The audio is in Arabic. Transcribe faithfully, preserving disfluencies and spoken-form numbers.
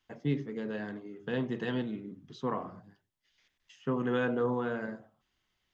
خفيفة كده يعني، فاهم، تتعمل بسرعة. الشغل بقى اللي هو